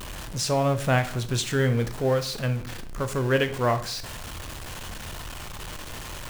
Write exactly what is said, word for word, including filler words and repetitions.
The soil, in fact, was bestrewn with coarse and porphyritic rocks.